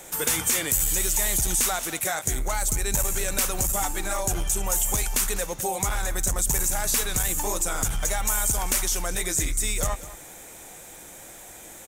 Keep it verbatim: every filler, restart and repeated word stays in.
but ain't tenant. Niggas games too sloppy to copy. Watch me, there never be another one popping. No, too much weight, you can never pull mine. Every time I spit it's hot shit and I ain't full time. I got mine, so I'm making sure my niggas eat. T R